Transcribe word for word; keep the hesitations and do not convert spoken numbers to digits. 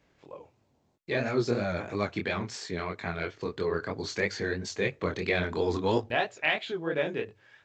flow. Yeah, that was a, a lucky bounce. You know, it kind of flipped over a couple sticks here in the stick, but again, a goal's a goal. That's actually where it ended.